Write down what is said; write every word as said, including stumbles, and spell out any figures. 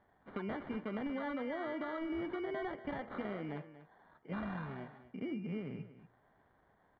For Nessie from anywhere in the world, all you need is an internet connection. Yeah. Mm-hmm.